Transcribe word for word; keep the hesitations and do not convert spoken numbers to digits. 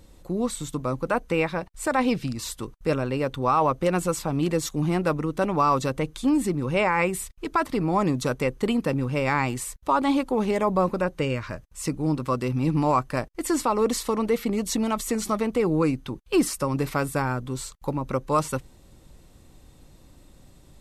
Recursos do Banco da Terra será revisto. Pela lei atual, apenas as famílias com renda bruta anual de até quinze mil reais e patrimônio de até trinta mil reais podem recorrer ao Banco da Terra. Segundo Valdemir Moca, esses valores foram definidos em mil novecentos e noventa e oito e estão defasados. Como a proposta